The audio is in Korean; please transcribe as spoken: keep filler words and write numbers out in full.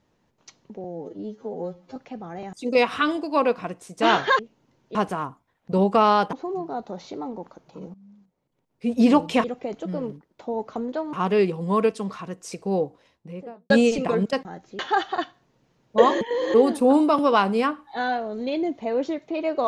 뭐 이거 어떻게 말해야 친구야, 한국어를 가르치자. 하자. 너가 소모가 더 심한 것 같아요. 이렇게 음, 이렇게 조금 음. 더 감정 나를 영어를 좀 가르치고 내가 이 남자 하지. 어? 너 좋은 방법 아니야? 아, 언니는 배우실 필요가